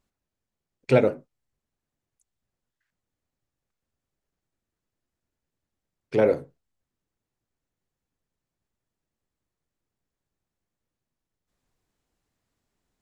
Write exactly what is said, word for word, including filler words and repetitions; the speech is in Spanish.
Claro, claro.